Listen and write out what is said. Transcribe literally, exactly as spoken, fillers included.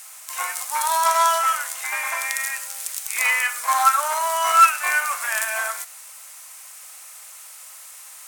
in my old new home.